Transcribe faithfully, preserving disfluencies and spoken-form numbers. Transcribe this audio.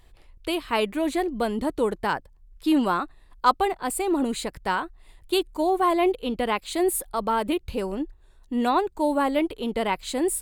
ते हायड्रोजन बंध तोडतात किंवा आपण असे म्हणू शकता की कोव्हॅलंट इंटरॅक्शन्स अबाधित ठेवून नॉन कोव्हॅलंट इंटरॅक्शन्स